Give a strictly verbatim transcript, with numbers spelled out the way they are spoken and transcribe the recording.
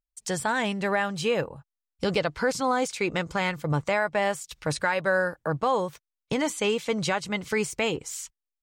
It's designed around you. You'll get a personalized treatment plan from a therapist, prescriber, or both in a safe and judgment-free space.